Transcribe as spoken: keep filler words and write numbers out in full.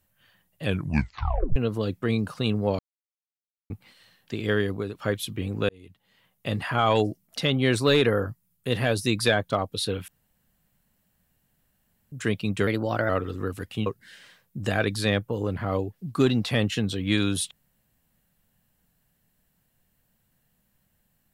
and kind of like bringing clean water, the area where the pipes are being laid, and how ten years later it has the exact opposite of drinking dirty water out of the river. Can you that example and how good intentions are used?